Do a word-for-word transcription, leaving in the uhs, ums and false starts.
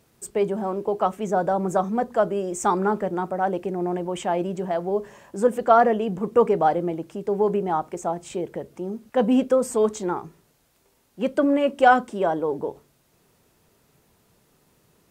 उस पर जो है उनको काफ़ी ज़्यादा मुज़ाहमत का भी सामना करना पड़ा, लेकिन उन्होंने वो शायरी जो है वो जुल्फ़िकार अली भुट्टो के बारे में लिखी, तो वो भी मैं आपके साथ शेयर करती हूँ। कभी तो सोचना ये तुमने क्या किया लोगों,